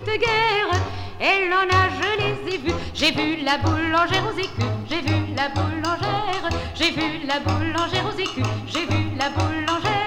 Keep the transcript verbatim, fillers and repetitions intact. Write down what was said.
de guerre, et l'en a, je les ai vus. J'ai vu la boulangère aux écus, j'ai vu la boulangère, j'ai vu la boulangère aux écus, j'ai vu la boulangère.